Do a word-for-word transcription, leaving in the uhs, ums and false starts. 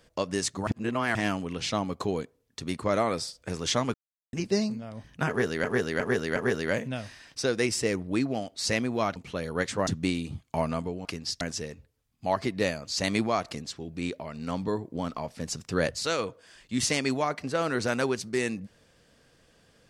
of this grand hound with LeSean McCoy. To be quite honest, has LeSean McCoy anything? No. Not really, right? Really, right? Really, right? Really, right? No. So they said, we want Sammy Watkins player, Rex Ryan, to be our number one. And said, mark it down. Sammy Watkins will be our number one offensive threat. So, you Sammy Watkins owners, I know it's been